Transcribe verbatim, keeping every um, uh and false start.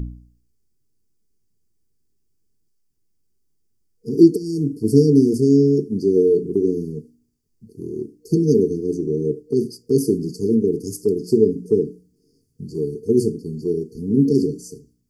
일단 부산에서 이제 우리가 그 터미널에 가가지고 버스, 버스 이제 자전거를 다섯 대를 집어넣고 이제 거기서부터 이제 강릉까지 왔어요.